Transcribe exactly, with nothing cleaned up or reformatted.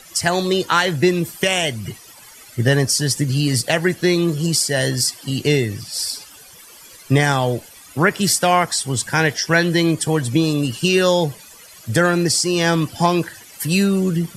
Tell me I've been fed. He then insisted he is everything he says he is. Now, Ricky Starks was kind of trending towards being the heel during the C M Punk feud.